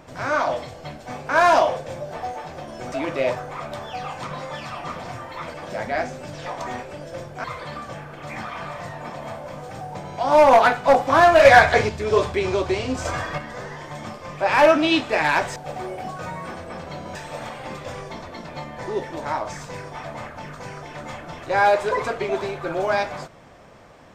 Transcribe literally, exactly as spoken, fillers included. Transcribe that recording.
Ow! Ow! So you're dead. Jackass. Oh, I, oh, finally I, I can do those bingo things. But I don't need that. Ooh, full house. Yeah, it's a, it's a bingo thing. The more I